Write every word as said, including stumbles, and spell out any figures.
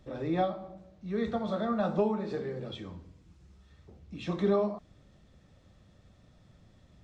Día, y hoy estamos acá en una doble celebración. Y yo quiero